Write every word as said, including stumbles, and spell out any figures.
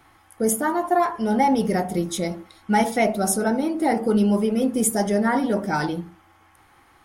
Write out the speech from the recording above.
Quest'anatra non è migratrice, ma effettua solamente alcuni movimenti stagionali locali.